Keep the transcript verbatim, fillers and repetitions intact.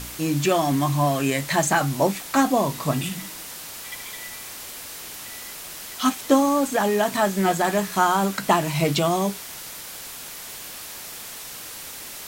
این جامه های تصوف قبا کنیم. هفتاد زلت از نظر خلق در حجاب،